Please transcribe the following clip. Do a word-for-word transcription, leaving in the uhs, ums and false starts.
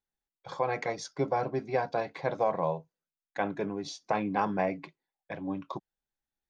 Ychwanegais gyfarwyddiadau cerddorol, gan gynnwys dynameg er mwyn cwblhau